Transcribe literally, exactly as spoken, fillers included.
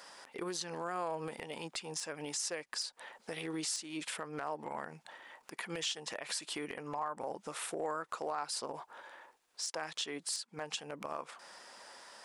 It was in Rome in eighteen seventy-six that he received from Melbourne the commission to execute in marble the four colossal statutes mentioned above.